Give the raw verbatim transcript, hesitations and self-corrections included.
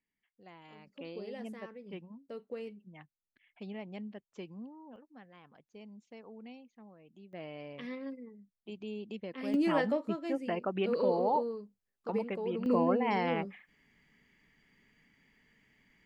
Ờ, là khúc cuối cái là nhân vật sao đấy nhỉ? chính Tôi quên. nhỉ, hình như là nhân vật chính lúc mà làm ở trên Seoul ấy, xong rồi đi về, À, đi đi đi về à quê hình như là sống có vì có cái trước đấy gì. có biến Ừ ừ ừ cố, ừ. Có có một biến cái cố, biến đúng đúng cố đúng đúng là rồi.